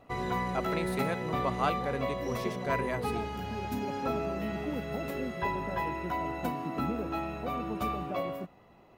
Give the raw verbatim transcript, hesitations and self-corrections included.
ਆਪਣੀ ਸਿਹਤ ਨੂੰ ਬਹਾਲ ਕਰਨ ਦੀ ਕੋਸ਼ਿਸ਼ ਕਰ ਰਿਹਾ ਸੀ।